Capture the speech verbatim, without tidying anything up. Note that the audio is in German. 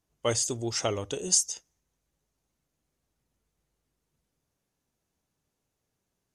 Weißt du, wo Charlotte ist?